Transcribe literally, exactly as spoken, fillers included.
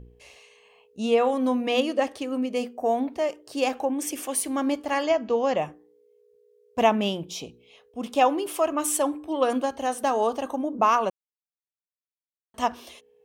E eu, no meio daquilo, me dei conta que é como se fosse uma metralhadora para a mente, porque é uma informação pulando atrás da outra como bala. Tá